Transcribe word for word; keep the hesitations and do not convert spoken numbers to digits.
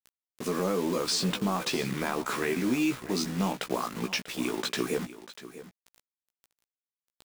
The role of Saint Martin Malgré Lui was not one which appealed to him.